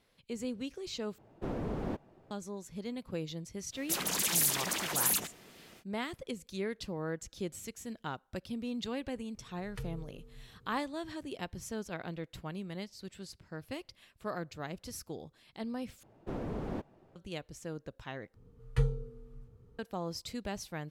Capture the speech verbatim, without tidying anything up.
is a weekly show for puzzles, hidden equations, history, and lots of laughs. Math is geared towards kids six and up, but can be enjoyed by the entire family. I love how the episodes are under twenty minutes, which was perfect for our drive to school. And my f- of the episode, The Pirate, it follows two best friends